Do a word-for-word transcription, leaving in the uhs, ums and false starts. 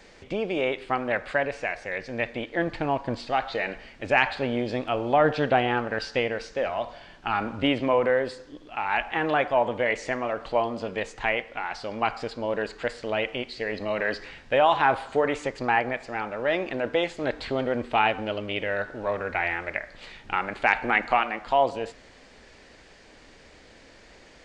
deviate from their predecessors in that the internal construction is actually using a larger diameter stator still. Um, these motors, uh, and like all the very similar clones of this type, uh, so Muxus motors, Crystalite, H-series motors, they all have forty-six magnets around the ring, and they're based on a two hundred five millimeter rotor diameter. Um, in fact, Nine Continent calls this